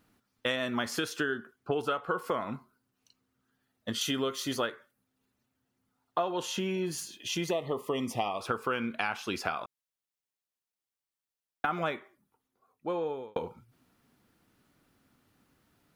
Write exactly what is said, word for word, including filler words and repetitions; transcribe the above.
And my sister pulls up her phone and she looks, she's like, oh, well, she's, she's at her friend's house, her friend Ashley's house. I'm like, whoa, whoa, whoa.